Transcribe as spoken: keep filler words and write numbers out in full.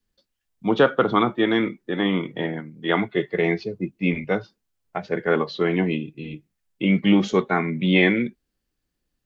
Muchas personas tienen, tienen eh, digamos que creencias distintas acerca de los sueños y, y incluso también